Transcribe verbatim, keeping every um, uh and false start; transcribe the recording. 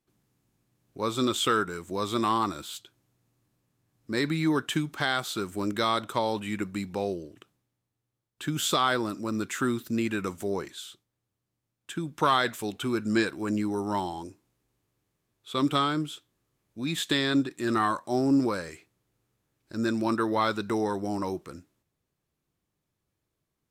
wasn't assertive, wasn't honest. Maybe you were too passive when God called you to be bold, too silent when the truth needed a voice, too prideful to admit when you were wrong. Sometimes we stand in our own way and then wonder why the door won't open.